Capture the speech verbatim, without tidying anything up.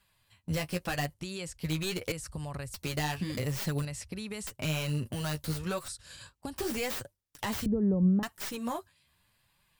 ya que para ti escribir es como respirar, mm. eh, según escribes en uno de tus blogs. ¿Cuántos días ha sido lo máximo